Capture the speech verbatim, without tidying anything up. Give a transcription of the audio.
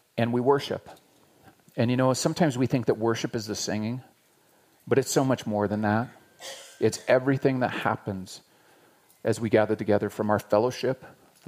and we worship. And you know, sometimes we think that worship is the singing, but it's so much more than that. It's everything that happens as we gather together, from our fellowship,